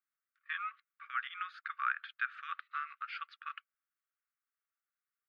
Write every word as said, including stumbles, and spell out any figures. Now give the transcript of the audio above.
In Paulinus geweiht, der fortan als Schutzpatron